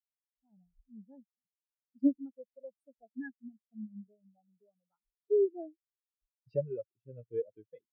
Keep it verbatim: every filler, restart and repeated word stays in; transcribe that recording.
Mm. Det känns som att jag skulle också säga att när som helst kommer någon gå undan och gå och bara, känner du att, känner du att du är fake?